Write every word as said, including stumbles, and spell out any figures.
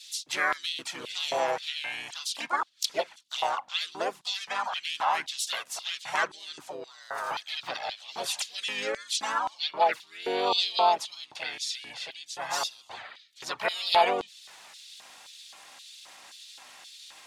Jeremy to a housekeeper. Yep, uh, I live by them. I mean, I just have, I've had one for uh, almost twenty years now. My wife really wants one, Casey. She needs to have it. Because apparently I don't